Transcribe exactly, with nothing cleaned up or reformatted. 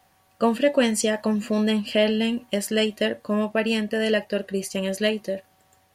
Con frecuencia confunden Helen Slater como pariente del actor Christian Slater.